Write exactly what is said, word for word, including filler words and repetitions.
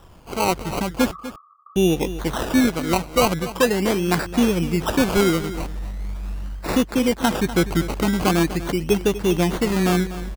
Ça, ce sont deux pour suivre l'affaire du colonel martyr du Secours. C'était les principaux titres que nous allons écouter développer dans ce domaine.